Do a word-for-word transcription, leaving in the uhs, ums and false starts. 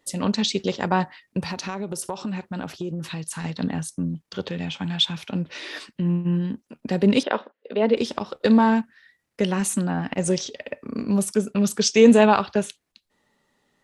bisschen unterschiedlich, aber ein paar Tage bis Wochen hat man auf jeden Fall Zeit im ersten Drittel der Schwangerschaft. Und mh, da bin ich auch, werde ich auch immer gelassener. Also ich muss, muss gestehen selber auch, dass